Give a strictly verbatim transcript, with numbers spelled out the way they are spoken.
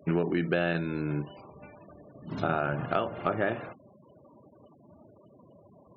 what we've been, uh, oh, okay.